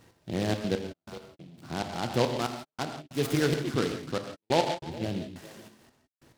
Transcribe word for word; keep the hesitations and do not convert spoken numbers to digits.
And uh, I, I told him I, I'd just hear him preach. And